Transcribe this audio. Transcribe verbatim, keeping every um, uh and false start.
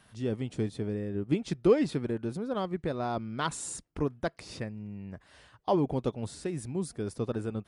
dia vinte e oito de fevereiro, vinte e dois de fevereiro de dois mil e dezenove, pela Mass Production. O álbum conta com seis músicas, totalizando